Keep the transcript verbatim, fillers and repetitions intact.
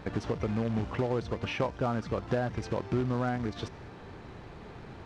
It's got the normal claw, it's got the shotgun, it's got death, it's got boomerang. It's just